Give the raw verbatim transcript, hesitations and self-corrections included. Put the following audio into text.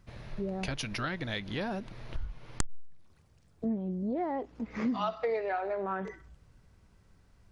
Yeah. Catch a dragon egg yet? Yet. I'll figure it out. Never mind.